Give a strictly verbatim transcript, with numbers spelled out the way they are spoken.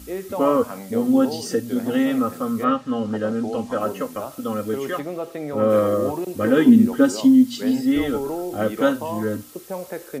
bon, moi dix-sept degrés, ma femme vingt, non, on met la même température partout dans la voiture. Euh, bah là, il y a une place inutilisée à la place du...